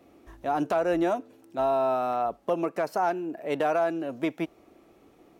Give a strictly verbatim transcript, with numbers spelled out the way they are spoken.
Antaranya uh, pemerkasaan edaran B P